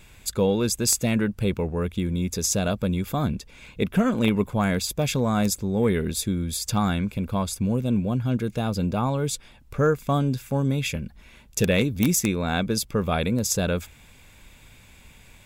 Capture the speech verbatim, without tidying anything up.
S C O L is the standard paperwork you need to set up a new fund. It currently requires specialized lawyers whose time can cost more than one hundred thousand dollars per fund formation. Today, V C Lab is providing a set of